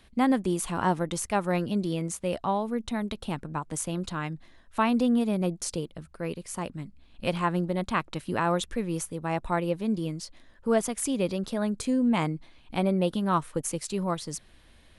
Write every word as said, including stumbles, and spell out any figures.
None of these, however, discovering Indians, they all returned to camp about the same time, finding it in a state of great excitement, it having been attacked a few hours previously by a party of Indians, who had succeeded in killing two men and in making off with sixty horses.